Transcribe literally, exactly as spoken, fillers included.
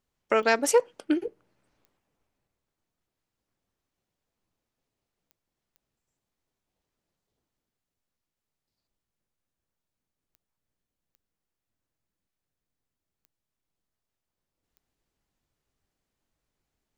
Programación. Ujú.